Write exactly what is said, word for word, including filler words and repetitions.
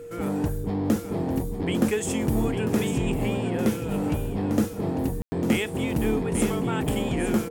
Because you wouldn't be here if you knew it's from IKEA.